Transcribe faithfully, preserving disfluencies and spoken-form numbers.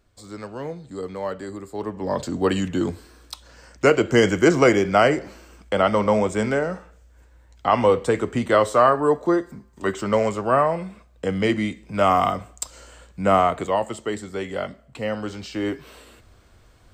is in the room. You have no idea who the photo belongs to. What do you do? That depends. If it's late at night and I know no one's in there, I'm going to take a peek outside real quick, make sure no one's around, and maybe, nah, nah, because office spaces, they got cameras and shit.